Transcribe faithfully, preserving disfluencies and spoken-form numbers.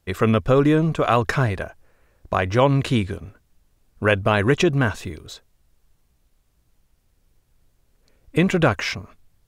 From Napoleon to Al-Qaeda by John Keegan. Read by Richard Matthews. Introduction.